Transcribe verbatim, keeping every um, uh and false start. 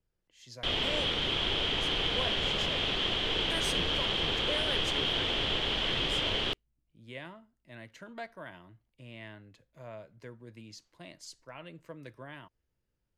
She's like, hey! What? She's like, there's some fucking carrots over here. Yeah, and I turned back around, and uh, there were these plants sprouting from the ground.